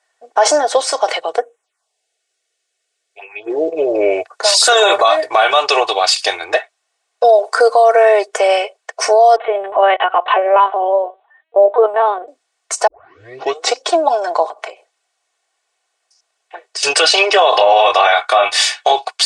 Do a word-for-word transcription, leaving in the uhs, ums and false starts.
맛있는 소스가 되거든? 오, 소스 마, 말만 들어도 맛있겠는데? 어, 그거를 이제 구워진 거에다가 발라서 먹으면 진짜 뭐 치킨 먹는 것 같아. 진짜 신기하다. 나 약간 어